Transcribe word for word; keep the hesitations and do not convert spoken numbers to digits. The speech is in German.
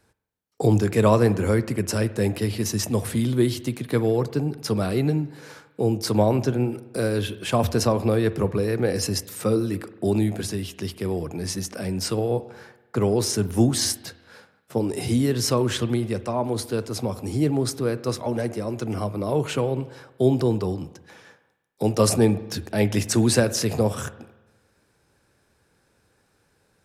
Und gerade in der heutigen Zeit denke ich, es ist noch viel wichtiger geworden, zum einen. Und zum anderen äh, schafft es auch neue Probleme. Es ist völlig unübersichtlich geworden. Es ist ein so grosser Wust von hier Social Media, da musst du etwas machen, hier musst du etwas, oh nein, die anderen haben auch schon und, und, und. Und das nimmt eigentlich zusätzlich noch